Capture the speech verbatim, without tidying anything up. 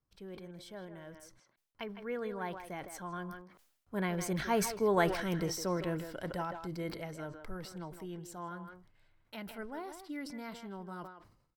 to it in the show notes. I really like that song. When I was in high school, I kind of sort of adopted it as a personal theme song. And for last year's National Novel